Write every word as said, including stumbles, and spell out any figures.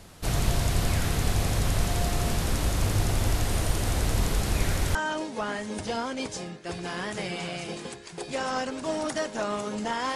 완전히 진땀나네. 여름보다 더운 날